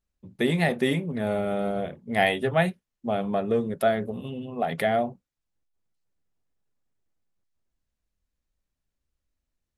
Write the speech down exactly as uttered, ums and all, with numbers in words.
Tiếng hai tiếng ờ, ngày chứ mấy, mà mà lương người ta cũng lại cao.